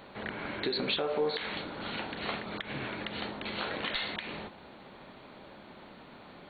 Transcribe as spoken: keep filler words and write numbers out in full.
Do some shuffles.